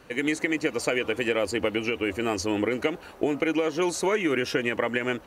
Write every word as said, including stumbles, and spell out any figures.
Из Комитета Совета Федерации по бюджету и финансовым рынкам он предложил свое решение проблемы.